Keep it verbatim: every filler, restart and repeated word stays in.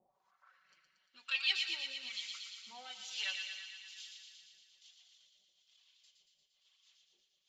Ну, конечно, умник. Молодец.